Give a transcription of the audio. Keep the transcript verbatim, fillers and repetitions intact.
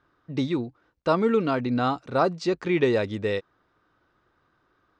ಕಬಡ್ಡಿಯು ತಮಿಳುನಾಡಿನ ರಾಜ್ಯ ಕ್ರೀಡೆಯಾಗಿದೆ.